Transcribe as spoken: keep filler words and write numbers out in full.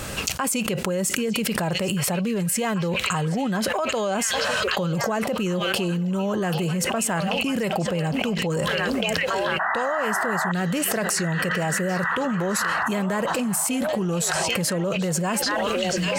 Así que puedes identificarte y estar vivenciando algunas o todas, con lo cual te pido que no las dejes pasar y recupera tu poder. Todo esto es una distracción que te hace dar tumbos y andar en círculos que solo desgastan